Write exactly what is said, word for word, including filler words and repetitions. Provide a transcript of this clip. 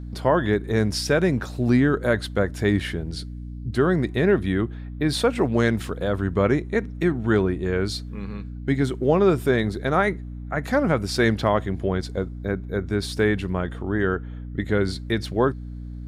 target and setting clear expectations during the interview is such a win for everybody. It it really is. Mm-hmm. Because one of the things, and I, I kind of have the same talking points at, at, at this stage of my career because it's worked.